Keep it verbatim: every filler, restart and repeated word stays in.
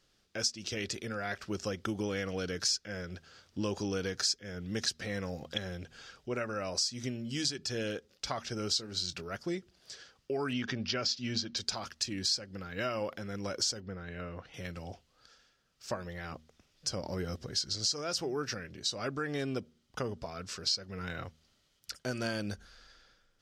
S D K to interact with like Google Analytics and Localytics and Mixpanel and whatever else. You can use it to talk to those services directly, or you can just use it to talk to Segment dot I O and then let Segment dot I O handle farming out to all the other places. And so that's what we're trying to do. So I bring in the CocoaPod for Segment dot I O, and then